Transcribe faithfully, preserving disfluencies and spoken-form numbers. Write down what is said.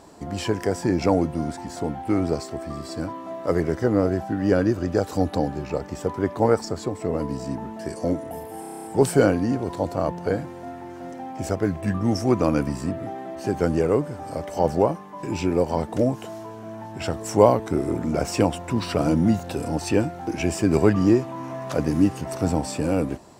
Michel Cassé et Jean Audouze, qui sont deux astrophysiciens, avec lesquels on avait publié un livre il y a trente ans déjà, qui s'appelait Conversations sur l'invisible. On refait un livre trente ans après, qui s'appelle Du nouveau dans l'invisible. C'est un dialogue à trois voix. Je leur raconte chaque fois que la science touche à un mythe ancien, j'essaie de relier à des mythes très anciens.